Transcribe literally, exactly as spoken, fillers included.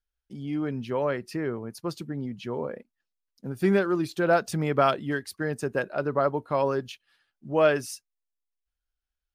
you enjoy too. It's supposed to bring you joy. And the thing that really stood out to me about your experience at that other Bible college was